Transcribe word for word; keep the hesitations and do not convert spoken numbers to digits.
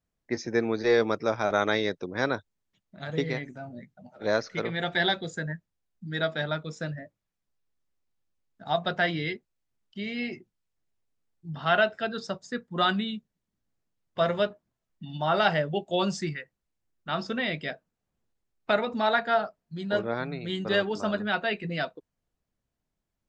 किसी दिन मुझे मतलब हराना ही है तुम्हें, है ना? अरे ठीक है, एकदम एकदम हरा दे। प्रयास ठीक है, करो। मेरा पहला क्वेश्चन है। मेरा पहला क्वेश्चन है, आप बताइए कि भारत का जो सबसे पुरानी पर्वत माला है वो कौन सी है? नाम सुने हैं क्या? पर्वतमाला का मीन पुरानी मीन जो है वो समझ पर्वतमाला। में आता है कि नहीं आपको?